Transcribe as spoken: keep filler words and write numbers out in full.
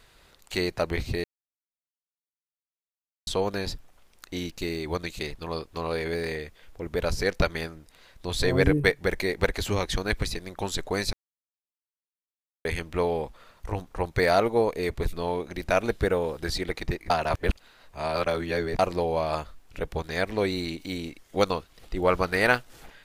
que tal vez que razones y que bueno y que no lo, no lo debe de volver a hacer también, no sé, ver, Oye, ver, ver que ver que sus acciones pues tienen consecuencias. Por ejemplo, rom- rompe algo, eh, pues no gritarle, pero decirle que te hará a ayudarlo a reponerlo y, y bueno, de igual manera